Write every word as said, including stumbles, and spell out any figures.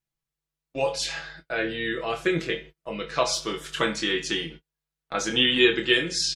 what uh, you are thinking on the cusp of twenty eighteen. As the new year begins,